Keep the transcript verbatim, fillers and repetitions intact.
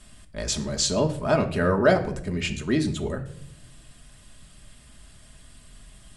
As for myself, I don't care a rap what the Commission's reasons were.